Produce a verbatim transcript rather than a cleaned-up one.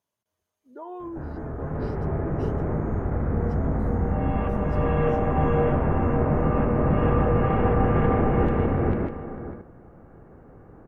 Dąży do szczęścia.